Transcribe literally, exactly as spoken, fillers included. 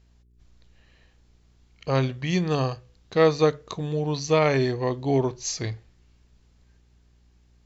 альбина казакмурзаева горцы